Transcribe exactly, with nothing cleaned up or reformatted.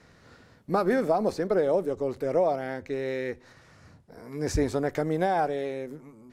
Ma vivevamo sempre, ovvio, col terrore, anche nel senso, nel camminare,